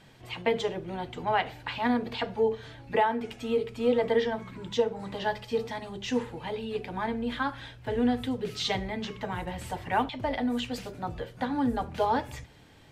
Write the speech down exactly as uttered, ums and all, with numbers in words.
حبيت اجرب لونا تو. ما بعرف احيانا بتحبوا براند كتير كتير لدرجه انكم تجربوا منتجات كتير ثانيه وتشوفوا هل هي كمان منيحه. فلونا تو بتجنن، جبتها معي بهالسفره. بحبها لانه مش بس بتنظف، بتعمل نبضات